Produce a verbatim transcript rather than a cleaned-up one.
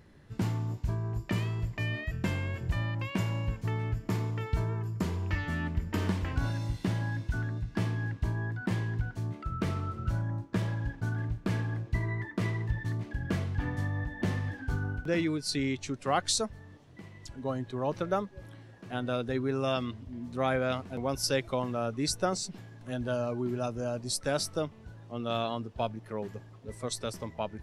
Today you will see two trucks going to Rotterdam, and uh, they will um, drive uh, at one second uh, distance, and uh, we will have uh, this test on the, on the public road, the first test on public.